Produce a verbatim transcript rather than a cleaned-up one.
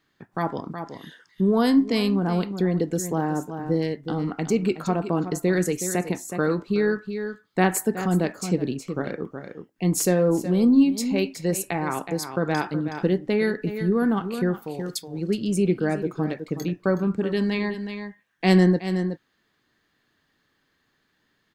Problem. Problem. One thing when I went through and did this lab that um, I did get caught up on is there is a second probe here. That's the conductivity probe. And so when you take this out, this probe out, and you put it there, if you are not careful, it's really easy to grab the conductivity probe and put it in there. And then the and then the